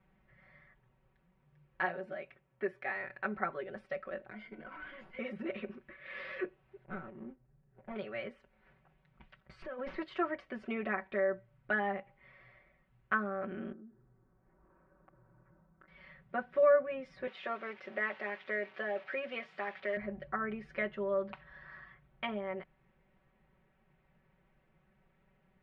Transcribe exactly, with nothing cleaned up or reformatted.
I was like, this guy I'm probably gonna stick with. I don't know how to say his name. Um, anyways, so we switched over to this new doctor, but, um, before we switched over to that doctor, the previous doctor had already scheduled an